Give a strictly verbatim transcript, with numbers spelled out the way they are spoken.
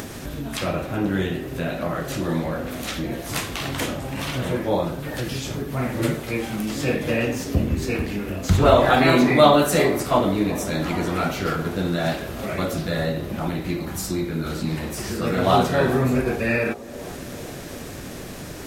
about a hundred that are two or more units. So, well, just a quick point of clarification. You said beds and you said units. So well, I mean, well, let's say let's call them units then, because I'm not sure within that right. what's a bed, how many people could sleep in those units. So there are a lot of room with a bed.